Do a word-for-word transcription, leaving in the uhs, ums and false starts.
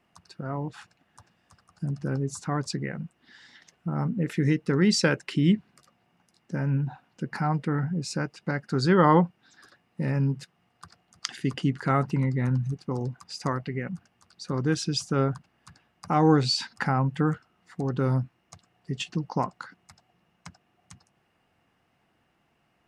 twelve, and then it starts again. Um, if you hit the reset key, then the counter is set back to zero, and if we keep counting again, it will start again. So this is the hours counter for the digital clock.